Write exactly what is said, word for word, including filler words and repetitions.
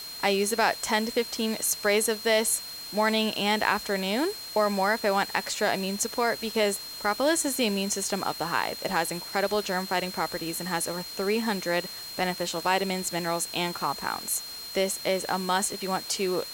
I use about ten to fifteen sprays of this morning and afternoon, or more if I want extra immune support, because propolis is the immune system of the hive. It has incredible germ-fighting properties and has over three hundred beneficial vitamins, minerals, and compounds. This is a must if you want to